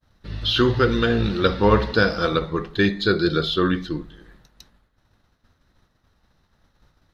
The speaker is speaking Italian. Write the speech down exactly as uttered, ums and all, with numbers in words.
Superman la porta alla fortezza della solitudine.